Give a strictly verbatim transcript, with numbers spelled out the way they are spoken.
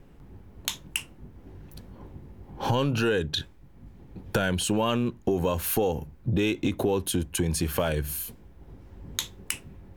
hundred times one over four dey equal to twenty-five.